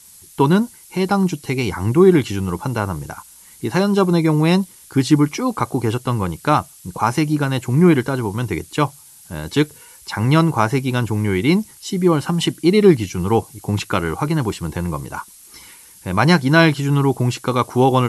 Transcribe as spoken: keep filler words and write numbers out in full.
또는 해당 주택의 양도일을 기준으로 판단합니다. 이 사연자분의 경우엔 그 집을 쭉 갖고 계셨던 거니까 과세기간의 종료일을 따져보면 되겠죠. 에, 즉 작년 과세기간 종료일인 십이월 삼십일일을 기준으로 이 공시가를 확인해 보시면 되는 겁니다. 에, 만약 이날 기준으로 공시가가 구억 원을